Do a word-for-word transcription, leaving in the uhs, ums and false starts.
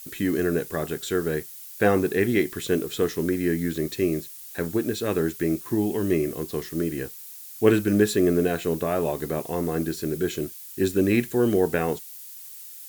Pew Internet Project survey found that eighty-eight percent of social media using teens have witnessed others being cruel or mean on social media. What has been missing in the national dialogue about online disinhibition is the need for a more balanced